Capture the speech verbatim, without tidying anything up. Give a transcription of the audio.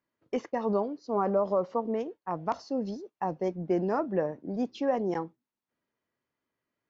Escadrons sont alors formés à Varsovie avec des nobles lituaniens.